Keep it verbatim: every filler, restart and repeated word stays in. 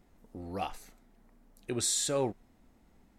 rough. It was so